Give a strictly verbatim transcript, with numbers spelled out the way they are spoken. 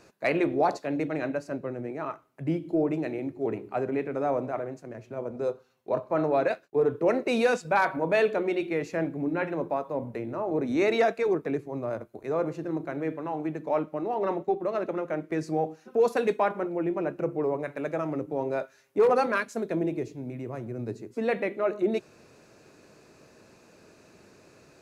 Kindly watch கண்டிப்பாக நீங்கள் understand பண்ணுவீங்க. டீகோடிங் அண்ட் என்கோடிங் அது ரிலேட்டடாக தான் வந்து அரவிந்த் சாமி ஆக்சுவலாக வந்து ஒர்க் பண்ணுவார். ஒரு டுவெண்ட்டி இயர்ஸ் பேக் மொபைல் கம்யூனிகேஷனுக்கு முன்னாடி நம்ம பார்த்தோம் அப்படின்னா ஒரு ஏரியாக்கே ஒரு டெலிஃபோன் தான் இருக்கும். ஏதோ ஒரு விஷயத்தை நம்ம கன்வே பண்ணோம், அவங்க வீட்டுக்கு கால் பண்ணுவோம், அவங்க நம்ம கூப்பிடுவாங்க, அதுக்கப்புறம் நம்ம பேசுவோம். போஸ்டல் டிபார்ட்மெண்ட் மூலியமா லெட்டர் போடுவாங்க, டெலிகிராம் அனுப்புவாங்க. இவ்வளோ தான் மேக்ஸிமம் கம்யூனிகேஷன் மீடியமா இருந்துச்சு. சில டெக்னாலஜி இன்னைக்கு